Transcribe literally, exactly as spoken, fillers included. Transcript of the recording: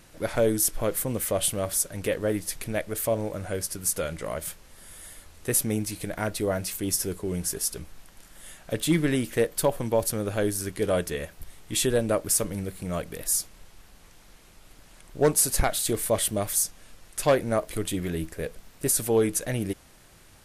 the hose pipe from the flush muffs and get ready to connect the funnel and hose to the stern drive. This means you can add your antifreeze to the cooling system. A Jubilee clip top and bottom of the hose is a good idea. You should end up with something looking like this. Once attached to your flush muffs, tighten up your Jubilee clip. This avoids any leak.